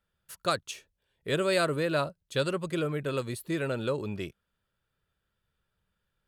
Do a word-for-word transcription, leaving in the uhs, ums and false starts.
కచ్ ఇరవై ఆరు వేల చదరపు కిలోమీటర్ల విస్తీర్ణంలో ఉంది.